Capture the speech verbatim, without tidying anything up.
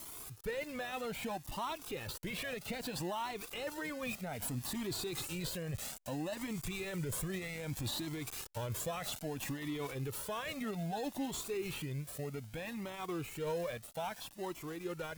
Ben Maller Show podcast. Be sure to catch us live every weeknight from two to six Eastern, eleven p.m. to three a.m. Pacific on Fox Sports Radio. And to find your local station for the Ben Maller Show at fox sports radio dot